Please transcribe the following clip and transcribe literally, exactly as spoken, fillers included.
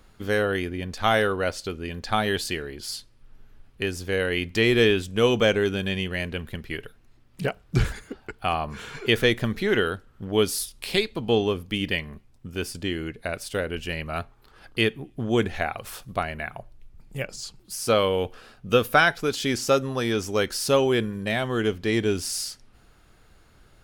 very, the entire rest of the entire series is very, Data is no better than any random computer. Yeah. um, if a computer was capable of beating this dude at Stratagema, it would have by now. Yes. So the fact that she suddenly is like so enamored of Data's